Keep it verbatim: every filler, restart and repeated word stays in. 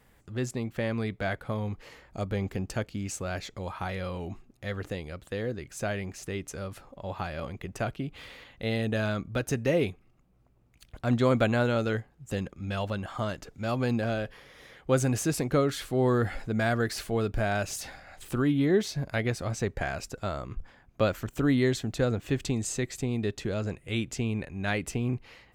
visiting family back home up in Kentucky slash Ohio, everything up there, the exciting states of Ohio and Kentucky. And um, but today, I'm joined by none other than Melvin Hunt. Melvin uh, was an assistant coach for the Mavericks for the past three years. I guess I say past, um, but for three years from two thousand fifteen sixteen to two thousand eighteen nineteen.